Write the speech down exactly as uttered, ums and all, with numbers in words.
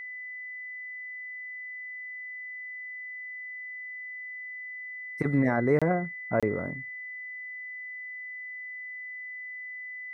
تبني عليها. ايوه ايوه.